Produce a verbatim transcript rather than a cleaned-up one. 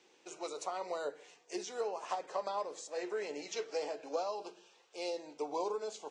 was a time where Israel had come out of slavery in Egypt. They had dwelled in the wilderness for